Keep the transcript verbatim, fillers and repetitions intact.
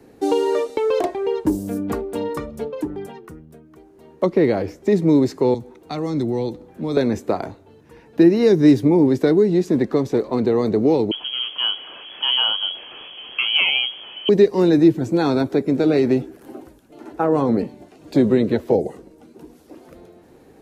Okay guys, this movie is called Around the World Modern Style. The idea of this move is that we're using the concept on the Around the World, with the only difference now that I'm taking the lady around me to bring it forward.